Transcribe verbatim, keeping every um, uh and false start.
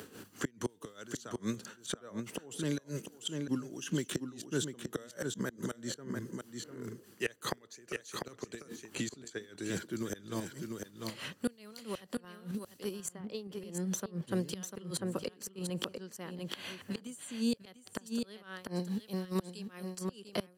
finde på at gøre det samme. Så der opstår sådan en eller anden psykologisk mekanisme, som gør, at man, man ligesom, man, man ligesom ja, kommer tættere og tættere på den gidseltager, det, det nu handler om. Det nu handler om. Nu nævner du, at der var især en kvinde, som, som de har spillet som forelsket i en gidseltager. Vil det sige, at der stadig var en, en måske majoritet af